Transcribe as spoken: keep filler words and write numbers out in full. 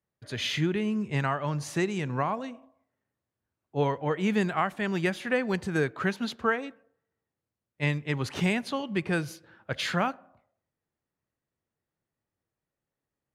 it's a shooting in our own city in Raleigh, or, or even our family yesterday went to the Christmas parade and it was canceled because a truck